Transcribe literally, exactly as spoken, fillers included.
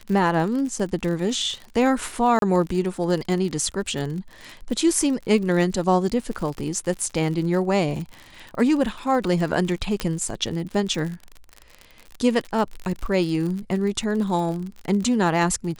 "Madam," said the dervish, "they are far more beautiful than any description, but you seem ignorant of all the difficulties that stand in your way, or you would hardly have undertaken such an adventure. Give it up, I pray you, and return home, and do not ask me